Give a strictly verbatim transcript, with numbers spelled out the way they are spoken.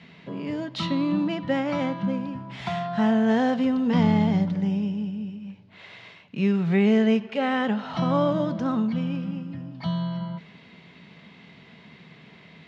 You treat me badly, I love you madly. You really got a hold on me.